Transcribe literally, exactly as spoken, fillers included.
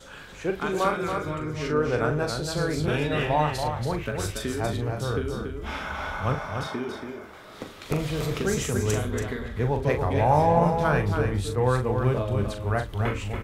Should be monitored to ensure that unnecessary gain or loss of moisture hasn't occurred. One, one, two, changes appreciably. It will take a long time to restore the wood to its correct moisture.